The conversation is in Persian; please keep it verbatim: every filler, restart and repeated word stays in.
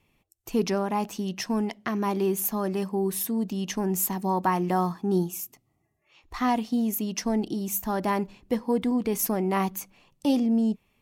تجارتی چون عمل صالح و سودی چون ثواب الله نیست. پرهیزی چون ایستادن به حدود سنت، علمی